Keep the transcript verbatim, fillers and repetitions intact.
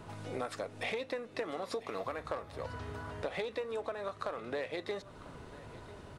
なんですか、閉店ってものすごくねお金かかるんですよ。だから閉店にお金がかかるんで、閉店